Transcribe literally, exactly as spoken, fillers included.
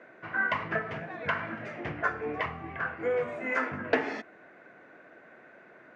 Merci.